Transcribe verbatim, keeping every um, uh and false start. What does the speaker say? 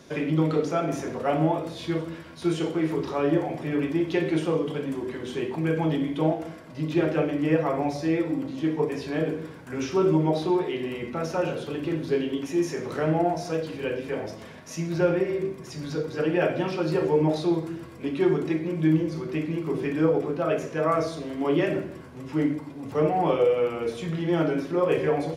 C'est évident comme ça, mais c'est vraiment sur ce sur quoi il faut travailler en priorité, quel que soit votre niveau, que vous soyez complètement débutant, D J intermédiaire, avancé ou D J professionnel. Le choix de vos morceaux et les passages sur lesquels vous allez mixer, c'est vraiment ça qui fait la différence. Si vous, avez, si vous, vous arrivez à bien choisir vos morceaux, mais que vos techniques de mix, vos techniques au fader, au potard, et cetera sont moyennes, vous pouvez vraiment euh, sublimer un dance floor et faire en sorte